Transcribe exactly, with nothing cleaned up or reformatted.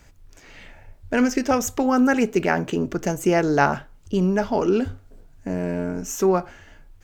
Men om man ska ta och spåna lite grann kring potentiella innehåll, så